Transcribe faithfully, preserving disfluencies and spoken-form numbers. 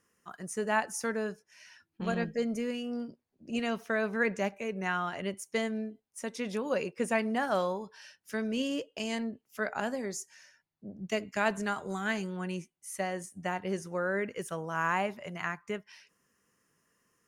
And so that's sort of what mm. I've been doing, you know, for over a decade now. And it's been such a joy because I know for me and for others that God's not lying when he says that his word is alive and active.